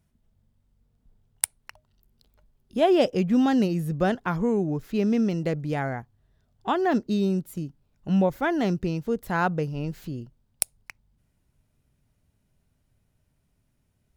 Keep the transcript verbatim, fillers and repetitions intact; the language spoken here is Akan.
Yɛyɛ adwuma na edziban ahorow wɔ fie memenda biara. Ɔnam iyi nti, mmɔfra na mpanyimfo taa ba hɛn fie.